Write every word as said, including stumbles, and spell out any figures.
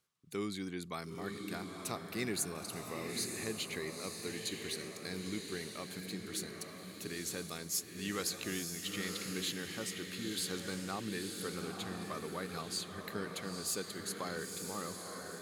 Those wielders by market cap. Top gainers in the last twenty-four hours. HedgeTrade up thirty-two percent and Loopring up fifteen percent. Today's headlines. The U S Securities and Exchange Commissioner Hester Peirce has been nominated for another term by the White House. Her current term is set to expire tomorrow.